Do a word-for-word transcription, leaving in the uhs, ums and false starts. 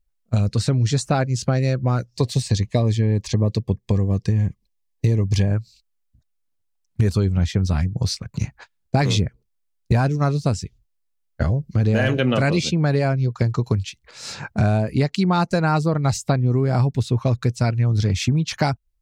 To se může stát, nicméně má to, co jsi říkal, že je třeba to podporovat, je, je dobře. Je to i v našem zájmu ostatně. Takže, hmm. já jdu na dotazy. Jo, mediální, ne, tradiční dotazy. Mediální okénko končí. Uh, jaký máte názor na Staňuru? Já ho poslouchal v kecárně Ondřeje Šimíčka.